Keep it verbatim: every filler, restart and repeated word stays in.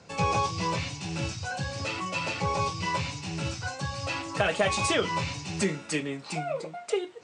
Kind of catchy tune.